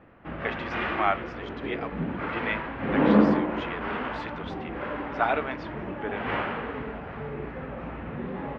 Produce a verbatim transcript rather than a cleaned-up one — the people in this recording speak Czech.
Každý z nich má víc než dvě a půl hodiny, takže si užijete do sytosti. Zároveň svým výběrem